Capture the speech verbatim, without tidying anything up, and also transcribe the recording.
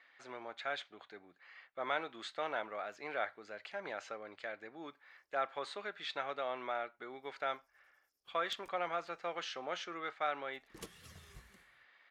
عزم ما چشم دوخته بود و من و دوستانم را از این رهگذر کمی عصبانی کرده بود، در پاسخ پیشنهاد آن مرد به او گفتم: خواهش میکنم حضرت آقا شما شروع بفرمایید.